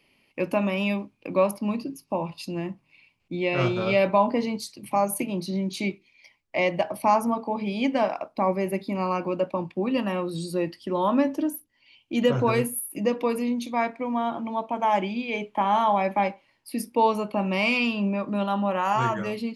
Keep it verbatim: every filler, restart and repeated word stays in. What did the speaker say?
Eu também, eu, eu gosto muito de esporte, né? E aí Aham. é bom que a gente faz o seguinte, a gente é, dá- faz uma corrida, talvez aqui na Lagoa da Pampulha, né? Os dezoito quilômetros, e Aham. depois, e depois a gente vai para uma, numa padaria e tal, aí vai sua esposa também, meu, meu namorado, e a Legal. gente